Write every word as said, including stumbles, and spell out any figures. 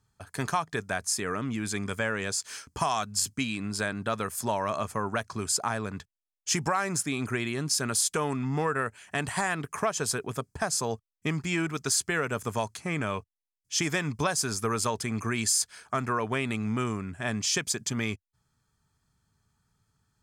concocted that serum using the various pods, beans, and other flora of her recluse island. She brines the ingredients in a stone mortar and hand crushes it with a pestle imbued with the spirit of the volcano. She then blesses the resulting grease under a waning moon and ships it to me.